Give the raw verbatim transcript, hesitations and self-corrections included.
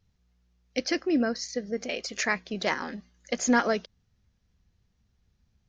It took me most of the day to track you down. It's not like